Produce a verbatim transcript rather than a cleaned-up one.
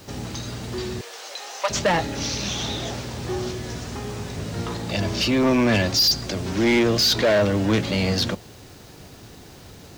What's that? In a few minutes, the real Skylar Whitney is going.